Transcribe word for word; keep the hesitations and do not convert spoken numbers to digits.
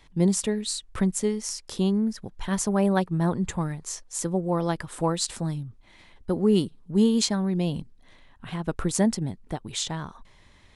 Ministers, princes, kings will pass away like mountain torrents, civil war like a forest flame. But we, we shall remain. I have a presentiment that we shall.